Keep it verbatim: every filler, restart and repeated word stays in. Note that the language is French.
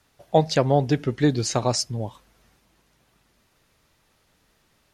Entièrement dépeuplé de sa race noire.